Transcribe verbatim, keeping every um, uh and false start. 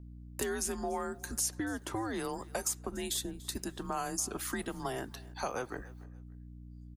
There is a more conspiratorial explanation to the demise of Freedomland, however.